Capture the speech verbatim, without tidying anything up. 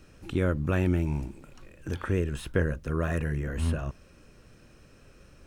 You're blaming the creative spirit, the writer yourself. Mm-hmm.